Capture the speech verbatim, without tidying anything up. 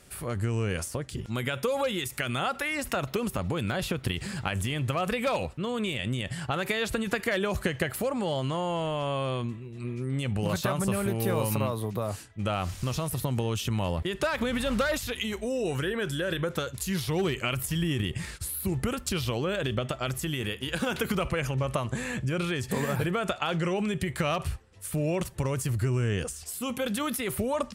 эф эл эс, окей. Мы готовы, есть канаты и стартуем с тобой на счет три. Один, два, три, гоу. Ну не, не. Она, конечно, не такая легкая, как формула, но не было Хотя шансов. Хотя бы не улетела у... сразу, да. Да, но шансов там было очень мало. Итак, мы идем дальше. И, о, время для, ребята, тяжелой артиллерии. Супер тяжелая, ребята, артиллерия. И, ты куда поехал, братан? Держись. Ребята, огромный пикап. Форд против ГЛС. Супер Дьюти, Форд